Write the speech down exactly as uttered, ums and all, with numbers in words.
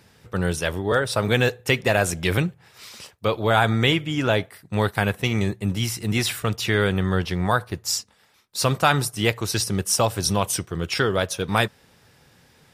entrepreneurs everywhere. So I'm going to take that as a given. But where I may be like more kind of thinking in, in these in these frontier and emerging markets, sometimes the ecosystem itself is not super mature, right? So it might